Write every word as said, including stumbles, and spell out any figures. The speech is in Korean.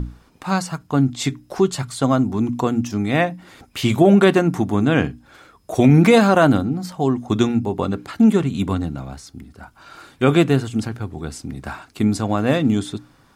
파 사건 직후 작성한 문건 중에 비공개된 부분을 공개하라는 서울고등법원의 판결이 이번에 나왔습니다. 여기에 대해서 좀 살펴보겠습니다. 김성환의 뉴스